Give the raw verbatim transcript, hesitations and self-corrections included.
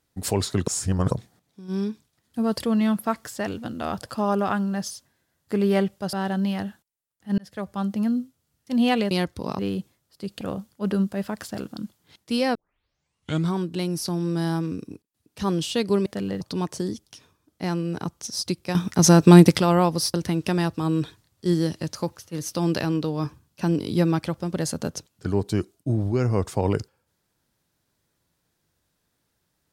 folk skulle simma ner. Mm. Och vad tror ni om Faxälven då? Att Karl och Agnes skulle hjälpa att bära ner hennes kropp antingen sin helhet ner på i stycken och, och dumpa i Faxälven. Det är en handling som eh, kanske går med eller automatik än att stycka. Alltså att man inte klarar av att tänka med att man i ett chocktillstånd ändå kan gömma kroppen på det sättet. Det låter ju oerhört farligt.